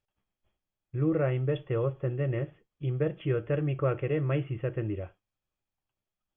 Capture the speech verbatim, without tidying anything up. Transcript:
Lurra hainbeste hozten denez, inbertsio termikoak ere maiz izaten dira.